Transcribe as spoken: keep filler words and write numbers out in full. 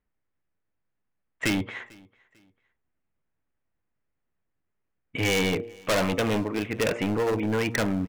Sí, eh, para mí también porque el G T A cinco vino y cambió